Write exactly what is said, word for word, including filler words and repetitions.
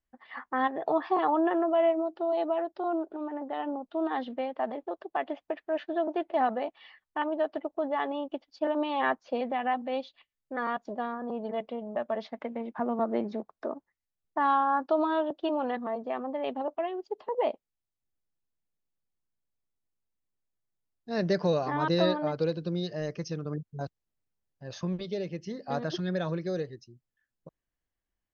আর ও হ্যাঁ, অন্যান্য বারের মতো এবারও তো ন- মানে যারা নতুন আসবে তাদেরকেও তো পার্টিসিপেট করার সুযোগ দিতে হবে। আমি যতটুকু জানি কিছু ছেলে মেয়ে আছে যারা বেশ নাচ গান এই রিলেটেড ব্যাপারের সাথে বেশ ভালোভাবে যুক্ত। তা তোমার কি মনে হয় যে আমাদের এইভাবে করাই উচিত হবে? হ্যাঁ দেখো, আমার তো আমাদের মনে আহ, দলে তো তুমি আহ, এঁকেছো না তুমি, আহ, সৌমিকে রেখেছি আর হুম। তার সঙ্গে আমি রাহুলকেও রেখেছি।